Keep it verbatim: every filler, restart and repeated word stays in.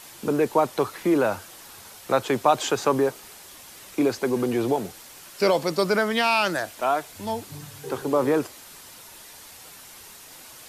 Będę kładł to chwilę. Raczej patrzę sobie, ile z tego będzie złomu. Tropy to drewniane. Tak? No. To chyba wielce.